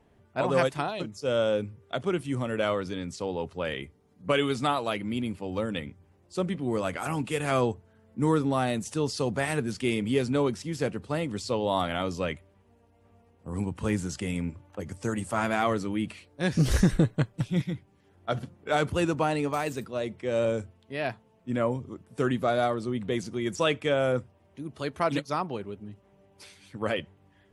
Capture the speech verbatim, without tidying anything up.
I don't Although have I time. Put, uh, I put a few hundred hours in in solo play, but it was not like meaningful learning. Some people were like, I don't get how Northernlion's still so bad at this game. He has no excuse after playing for so long. And I was like, Arumba plays this game like thirty-five hours a week. I I play The Binding of Isaac like, uh, yeah, you know, thirty-five hours a week, basically. It's like... Uh, Dude, play Project you know, Zomboid with me. Right.